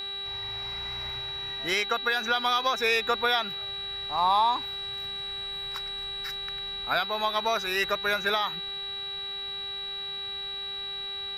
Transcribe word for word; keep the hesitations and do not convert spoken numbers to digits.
Iikot po yan sila mga boss, iikot po yan. Oh. Ayan po mga boss, iikot po yan sila.